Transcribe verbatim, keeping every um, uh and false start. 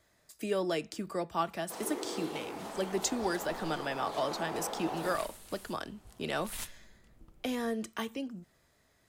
feel like Cute Girl Podcast is a cute name. Like, the two words that come out of my mouth all the time is cute and girl. Like, come on, you know? And I think